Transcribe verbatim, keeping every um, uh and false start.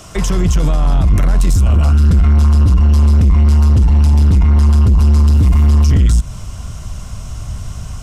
Čovičová, Bratislava.